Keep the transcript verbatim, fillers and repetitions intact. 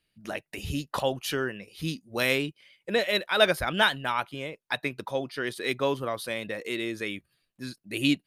like the Heat culture and the Heat way. And, and like I said, I'm not knocking it. I think the culture is, it goes without saying that it is a, this, the Heat